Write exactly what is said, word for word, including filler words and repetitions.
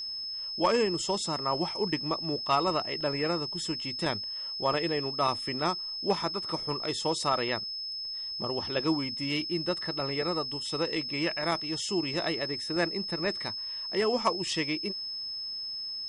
waa inaynu soo saarnaa wax u dhigma muuqaalada ay dhallinyarada ku soo jiitaan waana inaynu dhaafinnaa waxa dadka xun ay soo saarayaan mar wax laga weydiiyey in dadka dhallinyarada duubsada ee geeya ciraaq iyo suuriya ay adeegsadaan internetka ayaa waxa uu sheegay in